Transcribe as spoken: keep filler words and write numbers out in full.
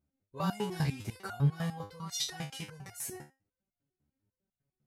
ワイナリーで考え事をしたい気分です。